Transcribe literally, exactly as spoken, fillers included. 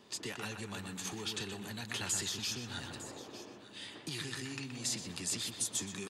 der allgemeinen Vorstellung einer klassischen Schönheit. Ihre regelmäßigen Gesichtszüge